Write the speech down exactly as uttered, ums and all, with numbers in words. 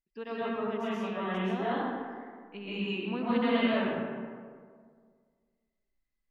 dura muy poco el psicoanalista, eh, muy bueno, la verdad.